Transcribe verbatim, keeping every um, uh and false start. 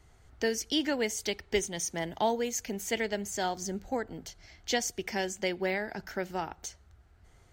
Those egoistic businessmen always consider themselves important just because they wear a cravat.